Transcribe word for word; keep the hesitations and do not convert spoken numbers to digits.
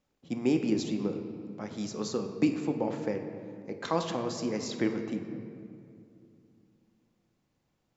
He may be a swimmer, but he is also a big football fan and counts Chelsea as his favourite team.